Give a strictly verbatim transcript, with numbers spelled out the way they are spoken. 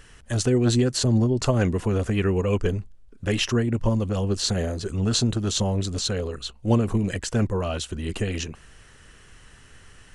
As there was yet some little time before the theatre would open, they strayed upon the velvet sands and listened to the songs of the sailors, one of whom extemporized for the occasion.